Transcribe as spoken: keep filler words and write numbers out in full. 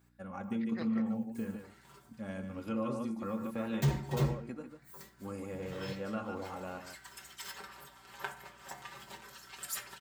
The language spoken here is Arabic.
يعني وبعدين كنت انا قمت آه، من غير قصدي وقررت فعلا الكورة كده. ويا لهوي على